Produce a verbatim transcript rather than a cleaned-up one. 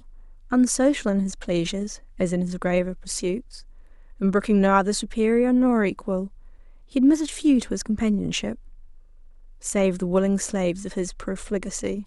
unsocial in his pleasures as in his graver pursuits, and brooking neither superior nor equal, he admitted few to his companionship, save the willing slaves of his profligacy.